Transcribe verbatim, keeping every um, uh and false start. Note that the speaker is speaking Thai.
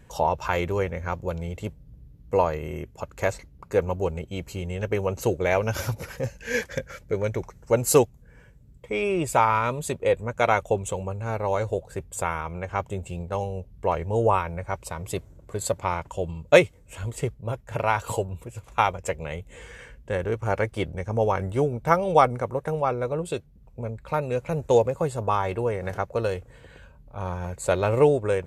ขออภัยด้วยนะครับวันนี้ที่ปล่อยพอดแคสต์เกิดมาบ่นใน อี พี นี้นะเป็นวันศุกร์แล้วนะครับ เป็นวันศุกร์วันศุกร์ที่สามสิบเอ็ดมกราคมสองพันห้าร้อยหกสิบสามนะครับจริงๆต้องปล่อยเมื่อวานนะครับสามสิบพฤษภาคมเอ้ยสามสิบมกราคมพฤษภามาจากไหนแต่ด้วยภารกิจนะครับเมื่อวานยุ่งทั้งวันกับรถทั้งวันแล้วก็รู้สึกมันคลั่นเนื้อคลั่นตัวไม่ค่อยสบายด้วยนะครับก็เลยสารรูปเลย